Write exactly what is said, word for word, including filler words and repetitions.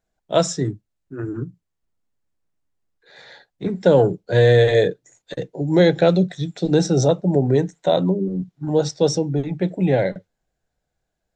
Assim, uhum. Então, é, é, o mercado cripto nesse exato momento está numa situação bem peculiar.